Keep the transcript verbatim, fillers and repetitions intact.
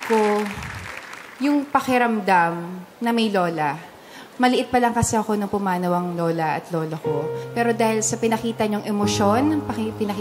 ko yung pakiramdam na may lola. Maliit pa lang kasi ako nung pumanaw ang lola at lolo ko. Pero dahil sa pinakita niyong emosyon, pinakita